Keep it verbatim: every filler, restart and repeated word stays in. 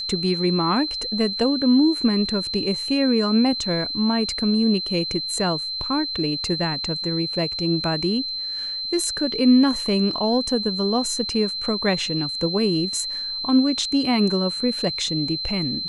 To be remarked that though the movement of the ethereal matter might communicate itself partly to that of the reflecting body, this could in nothing alter the velocity of progression of the waves, on which the angle of reflection depends.